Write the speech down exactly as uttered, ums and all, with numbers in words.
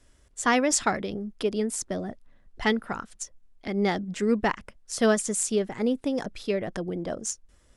Cyrus Harding, Gideon Spilett, Pencroft, and Neb drew back so as to see if anything appeared at the windows.